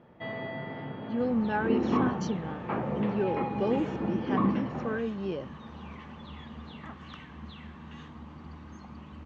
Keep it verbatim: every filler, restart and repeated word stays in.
You'll marry Fatima and you'll both be happy for a year.